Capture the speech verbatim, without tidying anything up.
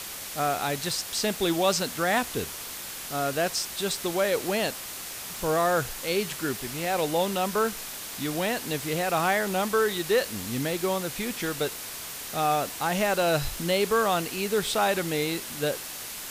uh, I just simply wasn't drafted. Uh, that's just the way it went for our age group. If you had a low number, you went, and if you had a higher number, you didn't. You may go in the future, but uh, I had a neighbor on either side of me that